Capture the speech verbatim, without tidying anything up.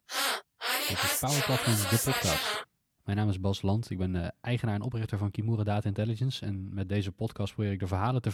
Dit is Power Platforms, de podcast. Mijn naam is Bas Land, ik ben de eigenaar en oprichter van Kimura Data Intelligence en met deze podcast probeer ik de verhalen te